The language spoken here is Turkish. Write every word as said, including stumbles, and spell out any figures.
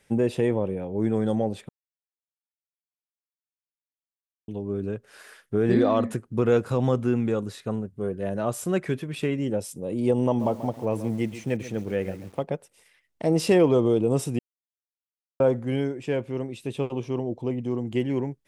de şey var ya, oyun oynama alışkanlığı böyle. Böyle bir artık bırakamadığım bir alışkanlık böyle. Yani aslında kötü bir şey değil aslında. İyi yanından bakmak lazım diye düşüne düşüne buraya geldim. Fakat yani şey oluyor böyle, nasıl diyeyim. Günü şey yapıyorum, işte çalışıyorum, okula gidiyorum, geliyorum.